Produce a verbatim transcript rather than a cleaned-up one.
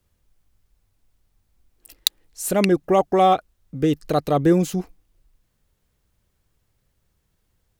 Sera me kula-kula be tra-tra beunsu.